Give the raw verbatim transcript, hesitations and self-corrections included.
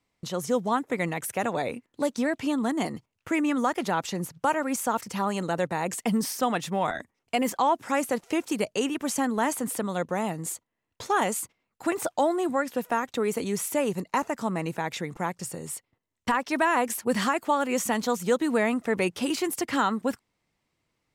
you'll want for your next getaway, like European linen, premium luggage options, buttery soft Italian leather bags, and so much more. And is all priced at fifty to eighty percent less than similar brands. Plus, Quince only works with factories that use safe and ethical manufacturing practices. Pack your bags with high-quality essentials you'll be wearing for vacations to come with